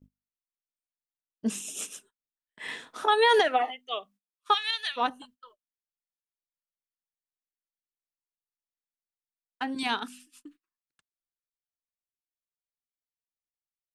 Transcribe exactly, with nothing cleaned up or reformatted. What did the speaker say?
화면에 많이 떠. 화면에 많이 떠. 아니야.